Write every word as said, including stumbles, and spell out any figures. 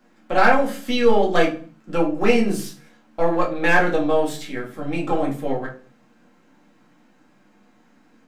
But I don't feel like the wins are what matter the most here for me going forward.